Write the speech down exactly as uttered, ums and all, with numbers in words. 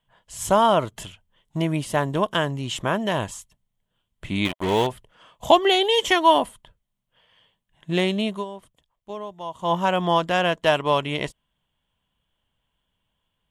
سارتر نویسنده و اندیشمند است. پیر گفت خب لینی چه گفت؟ لینی گفت برو با خواهر مادرت درباره